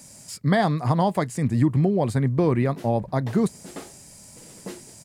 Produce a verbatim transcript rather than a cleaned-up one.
Men han har faktiskt inte gjort mål sedan i början av augusti.